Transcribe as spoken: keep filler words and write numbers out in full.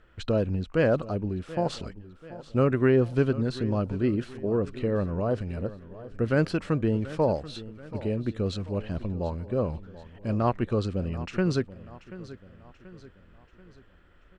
died in his bed, I believe falsely. No degree of vividness in my belief, or of care in arriving at it, prevents it from being false, again because of what happened long ago, and not because of any intrinsic